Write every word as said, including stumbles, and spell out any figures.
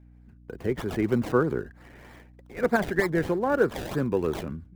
That takes us even further. You know, Pastor Greg, there's a lot of symbolism